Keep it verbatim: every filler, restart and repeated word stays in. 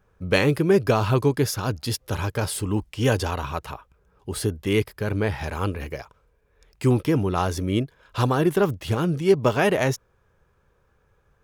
bank میں گاہکوں کے ساتھ جس طرح کا سلوک کیا جا رہا تھا اسے دیکھ کر میں حیران رہ گیا کیونکہ ملازمین ہماری طرف دھیان دیے بغیر ایسے